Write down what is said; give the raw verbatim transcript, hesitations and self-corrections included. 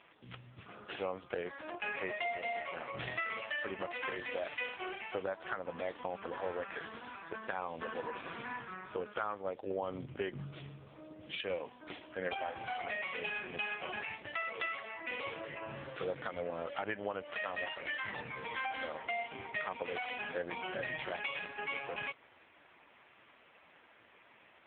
drums, bass, bass, pretty much plays that. So that's kind of the backbone for the whole record, the sound of it. So it sounds like one big show, and everybody's and it's fun. So that's kind of one. I didn't want it to sound like a you know, compilation of every, every track.